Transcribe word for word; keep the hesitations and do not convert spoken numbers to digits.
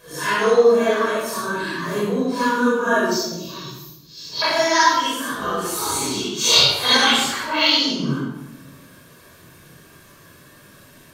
Had all their lights on, and they walked down the road to the house. Had a lovely supper of sausage, chips, and ice cream.